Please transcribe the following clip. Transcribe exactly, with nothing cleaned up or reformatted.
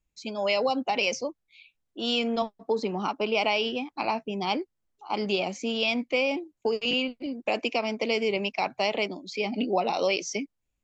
si no voy a aguantar eso. Y nos pusimos a pelear ahí a la final. Al día siguiente fui, prácticamente le tiré mi carta de renuncia al igualado ese.